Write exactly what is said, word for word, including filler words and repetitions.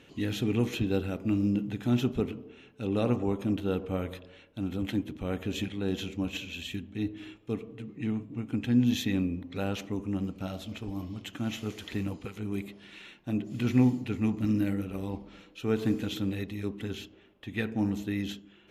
Yes, I would love to see that happening. The council put a lot of work into that park, and I don't think the park is utilised as much as it should be. But you're, we're continually seeing glass broken on the paths and so on, which the council have to clean up every week. And there's no there's no bin there at all. So I think that's an ideal place to get one of these.